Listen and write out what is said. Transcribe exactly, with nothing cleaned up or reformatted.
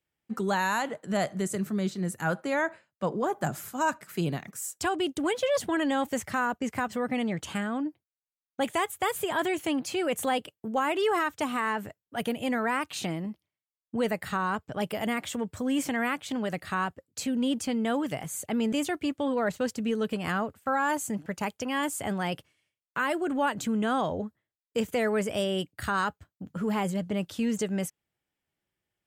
glad that this information is out there, but what the fuck, Phoenix? Toby, wouldn't you just want to know if this cop, these cops working in your town? Like, that's that's the other thing, too. It's like, why do you have to have, like, an interaction with a cop, like an actual police interaction with a cop, to need to know this? I mean, these are people who are supposed to be looking out for us and protecting us. And, like, I would want to know if there was a cop who has been accused of mis-